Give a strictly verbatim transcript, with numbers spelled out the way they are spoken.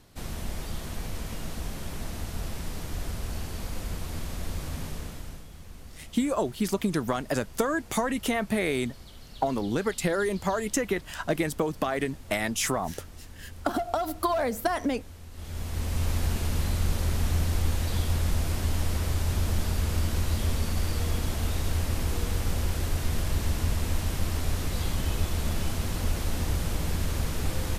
He, oh, he's looking to run as a third-party campaign on the Libertarian Party ticket against both Biden and Trump. Uh, of course, that makes...